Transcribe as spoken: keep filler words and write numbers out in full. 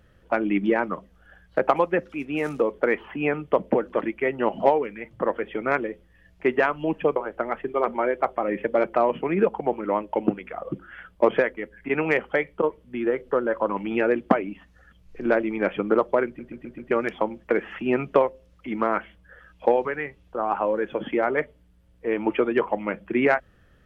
tan liviano. Estamos despidiendo trescientos puertorriqueños jóvenes, profesionales, que ya muchos nos están haciendo las maletas para irse para Estados Unidos, como me lo han comunicado. O sea que tiene un efecto directo en la economía del país. La eliminación de los cuarenta millones son trescientos y más jóvenes, trabajadores sociales, eh, muchos de ellos con maestría